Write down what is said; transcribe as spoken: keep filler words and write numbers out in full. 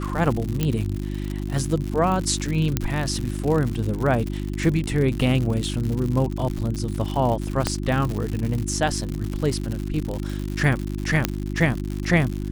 incredible meeting. As the broad stream passed before him to the right, tributary gangways from the remote uplands of the hall thrust downward in an incessant replacement of people. Tramp, tramp, tramp, tramp.